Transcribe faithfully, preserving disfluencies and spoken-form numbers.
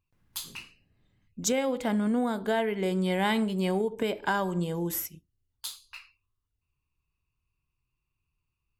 Je, utanunua gari lenye rangi nyeupe au nyeusi?